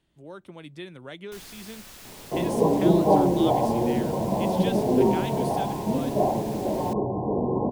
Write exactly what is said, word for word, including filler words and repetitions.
work and what he did in the regular season, his talents are obviously there. It's just a guy who's seven foot.